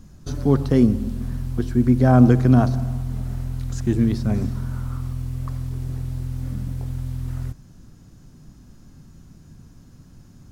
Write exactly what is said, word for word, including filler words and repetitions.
fourteen, which we began looking at. Excuse me a second.